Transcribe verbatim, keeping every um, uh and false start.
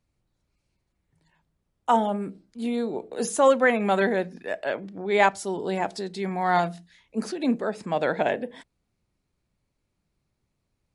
Um, you celebrating motherhood, uh, we absolutely have to do more of, including birth motherhood.